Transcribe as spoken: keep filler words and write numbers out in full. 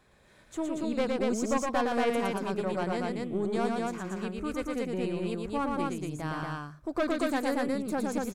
총 이백오십억 달러의 자금이 들어가는 오 년 장기 프로젝트 내용이 포함되어 있습니다. 호컬 주지사는 이천이십사